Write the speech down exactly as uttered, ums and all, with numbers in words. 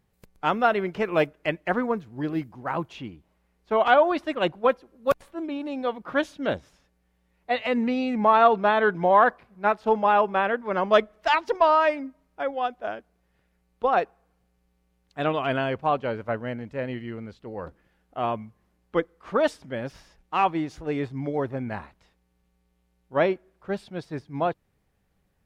I'm not even kidding. Like, and everyone's really grouchy. So I always think, like, what's what's the meaning of Christmas? And, and me, mild-mannered Mark, not so mild-mannered, when I'm like, that's mine. I want that. But, I don't know, and I apologize if I ran into any of you in the store. Um, but Christmas, obviously, is more than that. Right? Christmas is much